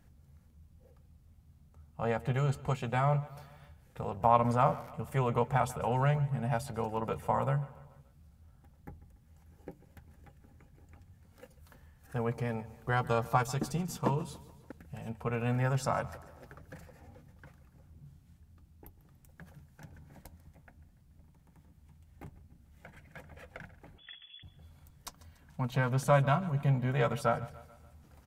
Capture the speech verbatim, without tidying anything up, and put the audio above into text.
All you have to do is push it down until it bottoms out. You'll feel it go past the O-ring, and it has to go a little bit farther. Then we can grab the five sixteenths hose and put it in the other side. Once you have this side done, we can do the other side.